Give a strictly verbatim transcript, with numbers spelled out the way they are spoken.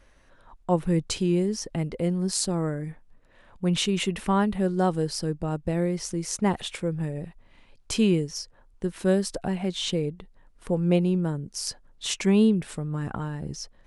of her tears and endless sorrow, when she should find her lover so barbarously snatched from her. Tears, the first I had shed for many months, streamed from my eyes,